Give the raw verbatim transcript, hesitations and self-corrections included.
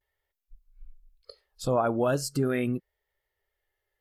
So I was doing